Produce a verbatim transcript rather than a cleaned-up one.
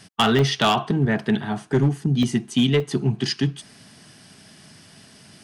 Alle Staaten werden aufgerufen, diese Ziele zu unterstützen.